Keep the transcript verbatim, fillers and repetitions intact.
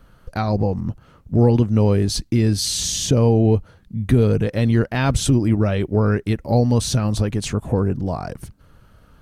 album, World of Noise, is so good, and you're absolutely right where it almost sounds like it's recorded live.